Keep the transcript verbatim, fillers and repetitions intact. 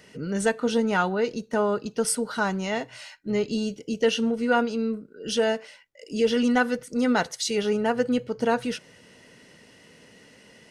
zakorzeniały i to, i to słuchanie. I, i też mówiłam im, że jeżeli nawet, nie martw się, jeżeli nawet nie potrafisz